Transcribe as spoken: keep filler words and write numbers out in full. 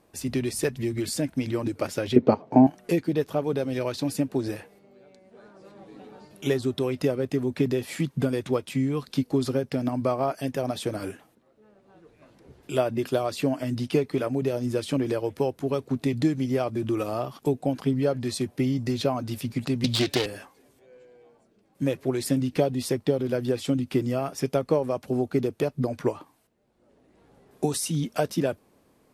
cité de sept virgule cinq millions de passagers par an et que des travaux d'amélioration s'imposaient. Les autorités avaient évoqué des fuites dans les toitures qui causeraient un embarras international. La déclaration indiquait que la modernisation de l'aéroport pourrait coûter deux milliards de dollars aux contribuables de ce pays déjà en difficulté budgétaire. Mais pour le syndicat du secteur de l'aviation du Kenya, cet accord va provoquer des pertes d'emplois. Aussi a-t-il appelé